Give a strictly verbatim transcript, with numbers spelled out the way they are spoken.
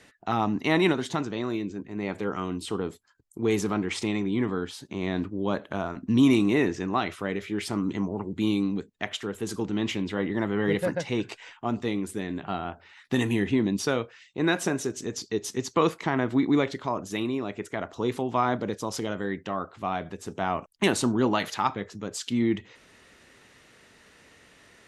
Um, and, you know, there's tons of aliens and, and they have their own sort of ways of understanding the universe and what uh, meaning is in life, right? If you're some immortal being with extra physical dimensions, right, you're gonna have a very different take on things than uh, than a mere human. So in that sense, it's it's it's it's both kind of, we, we like to call it zany, like it's got a playful vibe, but it's also got a very dark vibe that's about, you know, some real life topics, but skewed